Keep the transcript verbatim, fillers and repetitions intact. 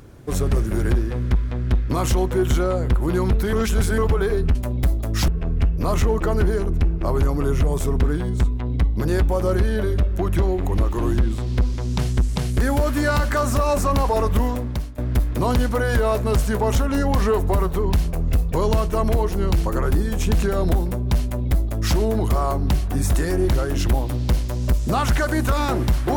До дверей нашел пиджак, в нем тысячи рублей. Нашел конверт, а в нем лежал сюрприз. Мне подарили путевку на круиз. И вот я оказался на борту, но неприятности пошли уже в порту. Была таможня, пограничники, ОМОН, шум, гам, истерика и шмон. Наш капитан